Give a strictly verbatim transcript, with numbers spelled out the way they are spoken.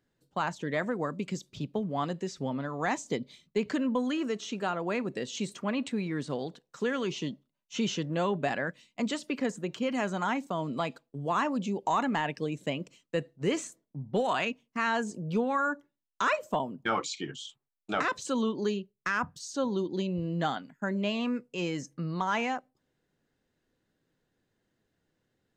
plastered everywhere because people wanted this woman arrested. They couldn't believe that she got away with this. She's twenty-two years old. Clearly should she should know better. And just because the kid has an iPhone, like, why would you automatically think that this boy has your iPhone? No excuse. No. Absolutely, absolutely none. Her name is Maya